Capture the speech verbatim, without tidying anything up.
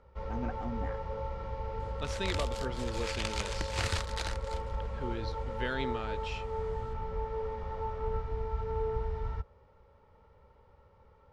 I'm gonna own that. Let's think about the person who's listening to this, who is very much